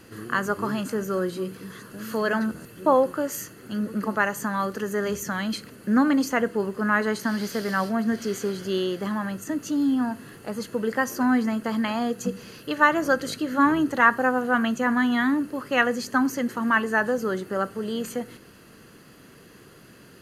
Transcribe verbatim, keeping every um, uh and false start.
As ocorrências hoje foram poucas em, em comparação a outras eleições. No Ministério Público, nós já estamos recebendo algumas notícias de derramamento santinho, essas publicações na internet e várias outras que vão entrar provavelmente amanhã, porque elas estão sendo formalizadas hoje pela polícia.